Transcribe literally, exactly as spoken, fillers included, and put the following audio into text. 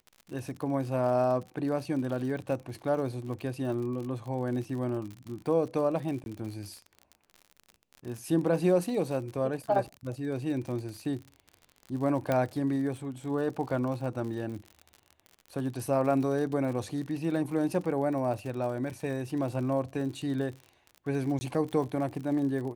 ese, como esa privación de la libertad, pues claro, eso es lo que hacían lo- los jóvenes y bueno, todo, toda la gente, entonces, eh, siempre ha sido así, o sea, en toda la historia Exacto. siempre ha sido así, entonces sí, y bueno, cada quien vivió su, su época, ¿no? O sea, también, o sea, yo te estaba hablando de, bueno, de los hippies y la influencia, pero bueno, hacia el lado de Mercedes y más al norte, en Chile, pues es música autóctona que también llegó,